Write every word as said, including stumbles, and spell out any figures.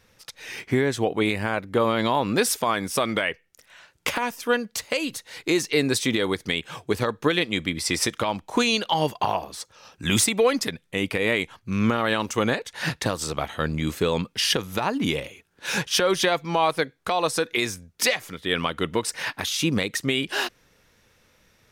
Here's what we had going on this fine Sunday. Catherine Tate is in the studio with me with her brilliant new B B C sitcom Queen of Oz. Lucy Boynton, aka Marie Antoinette, tells us about her new film Chevalier. Show chef Martha Collison is definitely in my good books as she makes me